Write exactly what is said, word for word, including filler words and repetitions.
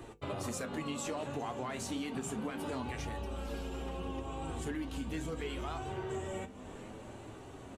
C'est sa punition pour avoir essayé de se goinfrer en cachette. Celui qui désobéira